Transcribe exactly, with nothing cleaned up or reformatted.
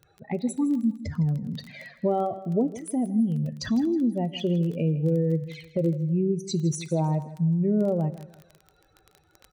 I just want to be toned. Well, what does that mean? Toned is actually a word that is used to describe neurolec-